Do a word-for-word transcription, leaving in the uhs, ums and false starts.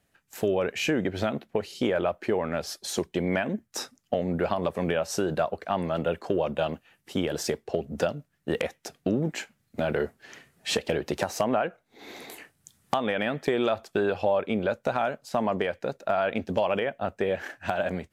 får tjugo procent på hela Pureness sortiment om du handlar från deras sida och använder koden P L C-podden i ett ord när du checkar ut i kassan där. Anledningen till att vi har inlett det här samarbetet är inte bara det att det här är mitt